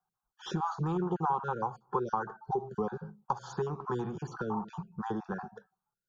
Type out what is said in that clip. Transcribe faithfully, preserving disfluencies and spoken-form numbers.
She was named in honor of Pollard Hopewell of Saint Mary's County, Maryland.